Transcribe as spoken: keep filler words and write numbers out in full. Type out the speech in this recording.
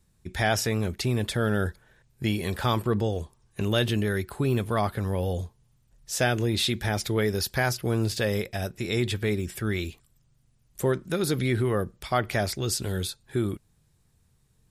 The passing of Tina Turner, the incomparable and legendary queen of rock and roll. Sadly, she passed away this past Wednesday at the age of eighty-three. For those of you who are podcast listeners who